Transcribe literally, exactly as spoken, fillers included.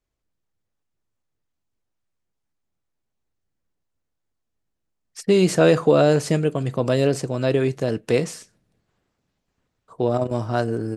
Sí, sabes jugar siempre con mis compañeros del secundario, viste, al PES. Jugábamos al